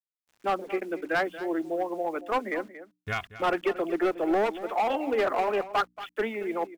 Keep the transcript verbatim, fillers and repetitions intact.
Nou, dan kan de bedrijfsvoering morgen morgen terugnemen. Ja, ja. Maar het gaat om de grote loods met al die, al die pakken strieën op